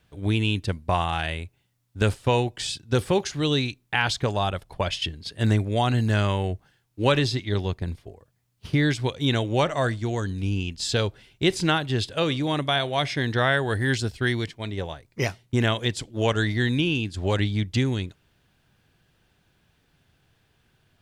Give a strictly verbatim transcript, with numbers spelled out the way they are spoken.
we need to buy. The folks, the folks really ask a lot of questions, and they want to know, what is it you're looking for? Here's what, you know, what are your needs? So it's not just, oh, you want to buy a washer and dryer? Well, here's the three. Which one do you like? Yeah. You know, it's what are your needs? What are you doing?